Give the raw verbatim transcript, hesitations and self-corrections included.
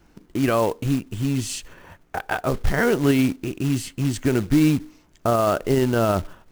you know, he he's uh, apparently he's he's going to be uh, in uh,